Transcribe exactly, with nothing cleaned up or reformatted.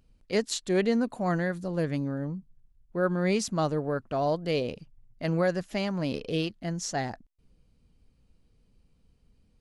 It stood in the corner of the living room, where Marie's mother worked all day, and where the family ate and sat.